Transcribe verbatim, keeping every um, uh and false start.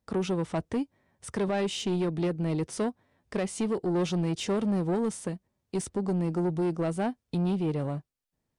кружево фаты, скрывающее ее бледное лицо, красиво уложенные черные волосы, испуганные голубые глаза, и не верила.